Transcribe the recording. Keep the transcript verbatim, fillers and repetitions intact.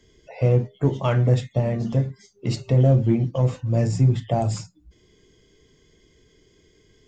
help to understand the stellar wind of massive stars.